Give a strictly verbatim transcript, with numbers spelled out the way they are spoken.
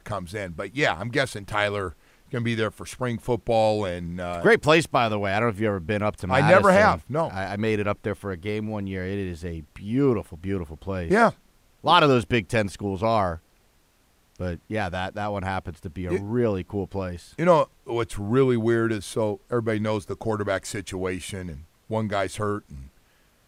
comes in. But, yeah, I'm guessing Tyler going to be there for spring football. and uh, Great place, by the way. I don't know if you've ever been up to Madison. I never have, no. I, I made it up there for a game one year. It is a beautiful, beautiful place. Yeah. A lot of those Big Ten schools are. But, yeah, that, that one happens to be a it, really cool place. You know, what's really weird is so everybody knows the quarterback situation, and one guy's hurt, and